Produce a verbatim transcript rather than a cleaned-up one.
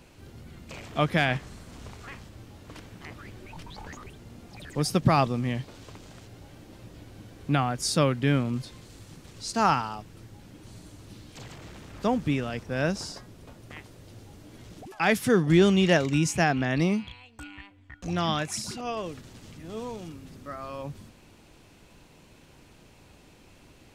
Okay. What's the problem here? No, it's so doomed. Stop. Don't be like this. I for real need at least that many? No, it's so doomed, bro.